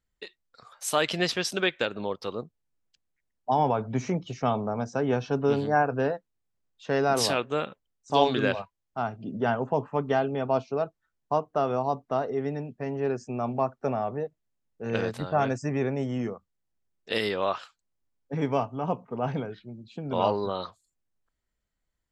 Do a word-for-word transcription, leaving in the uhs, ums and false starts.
Sakinleşmesini beklerdim ortalığın. Ama bak düşün ki şu anda mesela Hı yaşadığın hı. yerde şeyler var. Dışarıda Salgınlar. zombiler. Ha, yani ufak ufak gelmeye başlıyorlar. Hatta ve hatta evinin penceresinden baktın abi. e, Evet Bir abi. tanesi birini yiyor. Eyvah. Eyvah, ne yaptın aynen, şimdi şimdi ne yaptın? Vallahi.